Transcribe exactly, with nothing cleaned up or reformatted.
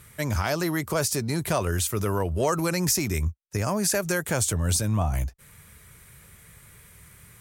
highly requested new colors for their award-winning seating, they always have their customers in mind.